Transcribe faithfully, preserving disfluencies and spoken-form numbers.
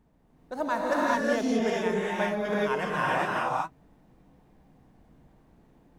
แล้วทำไมแล้วเมียกูเป็นยังไงทำไมมีปัญหาอะไรหนาวะ